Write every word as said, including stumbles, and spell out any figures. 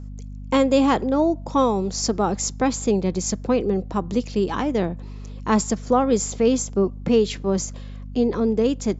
And they had no qualms about expressing their disappointment publicly either, as the florist's Facebook page was inundated